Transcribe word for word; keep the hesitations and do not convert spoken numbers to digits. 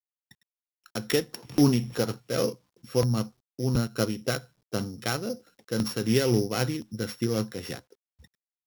Aquest únic carpel forma una cavitat tancada que en seria l'ovari d'estil arquejat.